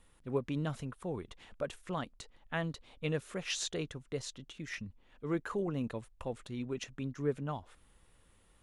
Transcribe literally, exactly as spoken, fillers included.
There would be nothing for it but flight, and, in a fresh state of destitution, a recalling of poverty which had been driven off.